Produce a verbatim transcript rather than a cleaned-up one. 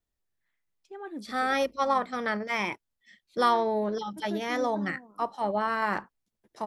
ที่มาถึงจุใช่ดจุดนั้นเพราะเราเท่านั้นแหละเราเราจะแย่ลงอ่ะก็เพราะว่า